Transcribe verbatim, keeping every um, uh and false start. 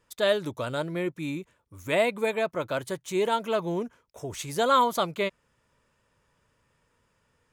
Style दुकानांत मेळपी वेगवेगळ्या प्रकारच्या चेरांक लागून खोशी जालां हांव सामकें.